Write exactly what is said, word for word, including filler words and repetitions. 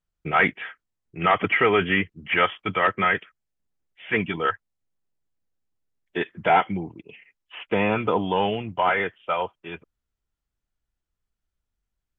Knight, not the trilogy, just The Dark Knight, singular. It, that movie, stand alone by itself, is